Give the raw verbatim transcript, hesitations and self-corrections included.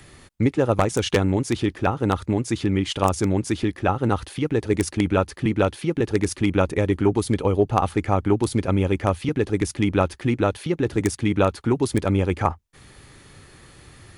Mittlerer weißer Stern Mondsichel klare Nacht Mondsichel Milchstraße Mondsichel klare Nacht vierblättriges Kleeblatt Kleeblatt vierblättriges Kleeblatt Erde Globus mit Europa Afrika Globus mit Amerika vierblättriges Kleeblatt Kleeblatt vierblättriges Kleeblatt Globus mit Amerika